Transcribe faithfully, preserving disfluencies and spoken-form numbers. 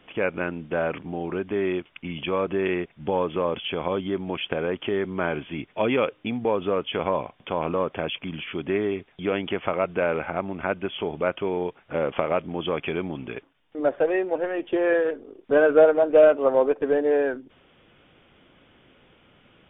کردن در مورد ایجاد بازارچه‌های مشترک مرزی. آیا این بازارچه‌ها تا حالا تشکیل شده یا اینکه فقط در همون حد صحبت و فقط مذاکره مونده؟ مسئله مهمی که به نظر من در روابط بین